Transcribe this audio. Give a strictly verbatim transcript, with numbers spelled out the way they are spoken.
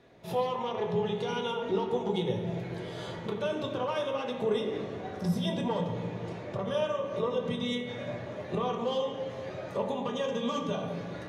Forma republicana no como Guiné. Portanto, o trabalho vai decorrer do seguinte modo. Primeiro, nós pedimos ao irmão, ao companheiro de luta,